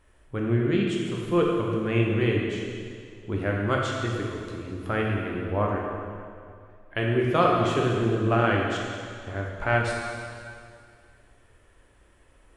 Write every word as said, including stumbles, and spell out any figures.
When we reach the foot of the main ridge, we had much difficulty in finding any water, and we thought we should have been obliged to have passed